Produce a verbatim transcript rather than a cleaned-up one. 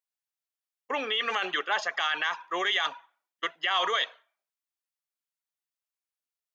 พรุ่งนี้มันหยุดราชการนะรู้หรือยังหยุดยาวด้วย